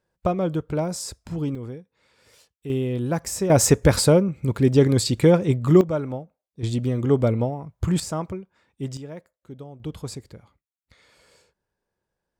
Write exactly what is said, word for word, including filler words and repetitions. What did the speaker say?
pas mal de place pour innover. Et l'accès à ces personnes, donc les diagnostiqueurs, est globalement, et je dis bien globalement, plus simple et direct que dans d'autres secteurs.